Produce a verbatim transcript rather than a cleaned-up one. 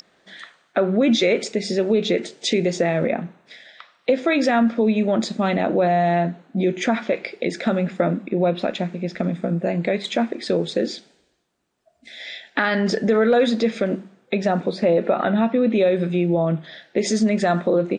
a widget, this is a widget to this area. If, for example, you want to find out where your traffic is coming from, your website traffic is coming from, then go to traffic sources. And there are loads of different examples here, but I'm happy with the overview one. This is an example of the